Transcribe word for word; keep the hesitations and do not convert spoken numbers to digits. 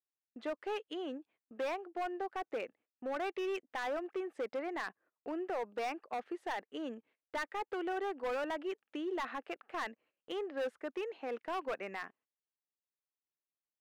ᱡᱚᱠᱷᱮᱡ ᱤᱧ ᱵᱮᱝᱠ ᱵᱚᱱᱫᱚ ᱠᱟᱛᱮᱫ ᱢᱚᱬᱮ ᱴᱤᱲᱤᱡ ᱛᱟᱭᱚᱢ ᱛᱤᱧ ᱥᱮᱴᱮᱨᱮᱱᱟ, ᱩᱱᱫᱚ ᱵᱮᱝᱠ ᱚᱯᱷᱤᱥᱟᱨ ᱤᱧ ᱴᱟᱠᱟ ᱛᱩᱞᱟᱹᱣ ᱨᱮ ᱜᱚᱲᱚ ᱞᱟᱹᱜᱤᱫ ᱛᱤᱭ ᱞᱟᱦᱟ ᱠᱮᱫ ᱠᱷᱟᱱ ᱤᱧ ᱨᱟᱹᱥᱠᱟᱹ ᱛᱤᱧ ᱦᱮᱞᱠᱟᱣ ᱜᱚᱫ ᱮᱱᱟ ᱾